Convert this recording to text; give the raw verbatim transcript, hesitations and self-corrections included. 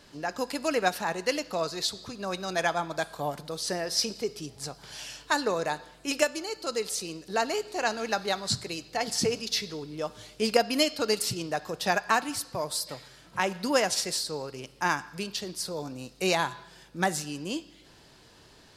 sindaco che voleva fare delle cose su cui noi non eravamo d'accordo, sintetizzo. Allora, il gabinetto del sindaco, la lettera noi l'abbiamo scritta il sedici luglio, il gabinetto del sindaco ha risposto ai due assessori, a Vincenzoni e a Masini,